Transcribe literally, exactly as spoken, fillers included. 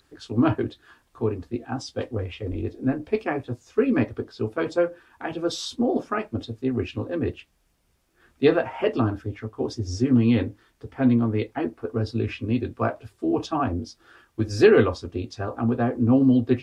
pixel mode according to the aspect ratio needed, and then pick out a three megapixel photo out of a small fragment of the original image. The other headline feature, of course, is zooming in, depending on the output resolution needed, by up to four times, with zero loss of detail and without normal digital